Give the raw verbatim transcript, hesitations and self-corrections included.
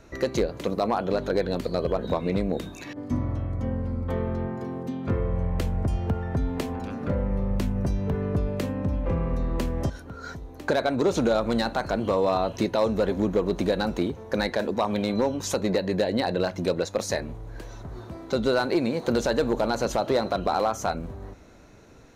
kecil, terutama adalah terkait dengan penetapan upah minimum. Gerakan buruh sudah menyatakan bahwa di tahun dua ribu dua puluh tiga nanti, kenaikan upah minimum setidak-tidaknya adalah tiga belas persen. Tuntutan ini tentu saja bukanlah sesuatu yang tanpa alasan.